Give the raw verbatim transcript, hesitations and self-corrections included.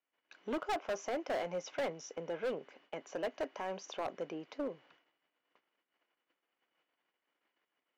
Look out for Santa and his friends in the rink at selected times throughout the day too.